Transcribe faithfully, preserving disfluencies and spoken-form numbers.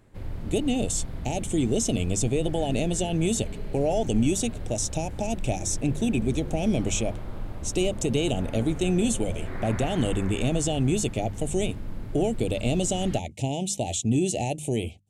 Good news. Ad-free listening is available on Amazon Music, or all the music plus top podcasts included with your Prime membership. Stay up to date on everything newsworthy by downloading the Amazon Music app for free, or go to amazon dot com slash news ad free.